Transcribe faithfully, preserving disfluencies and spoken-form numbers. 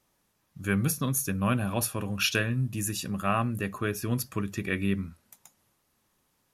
Wir müssen uns den neuen Herausforderungen stellen, die sich im Rahmen der Kohäsionspolitik ergeben.